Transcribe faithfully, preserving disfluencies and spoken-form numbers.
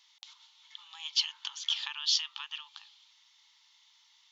Моя чертовски хорошая подруга.